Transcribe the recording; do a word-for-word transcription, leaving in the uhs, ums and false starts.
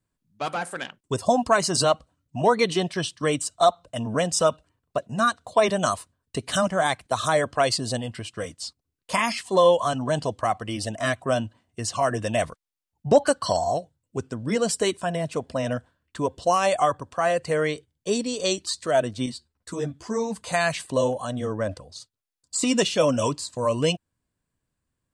Bye-bye for now. With home prices up, mortgage interest rates up, and rents up, but not quite enough to counteract the higher prices and interest rates. Cash flow on rental properties in Akron is harder than ever. Book a call with the Real Estate Financial Planner to apply our proprietary eighty-eight strategies to improve cash flow on your rentals. See the show notes for a link